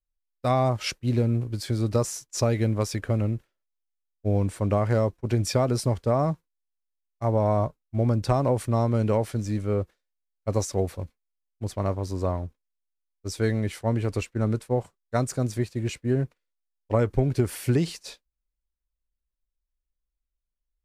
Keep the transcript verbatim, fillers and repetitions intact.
da spielen, beziehungsweise das zeigen, was sie können. Und von daher, Potenzial ist noch da, aber momentan Aufnahme in der Offensive, Katastrophe. Muss man einfach so sagen. Deswegen, ich freue mich auf das Spiel am Mittwoch. Ganz, ganz wichtiges Spiel. Drei Punkte Pflicht.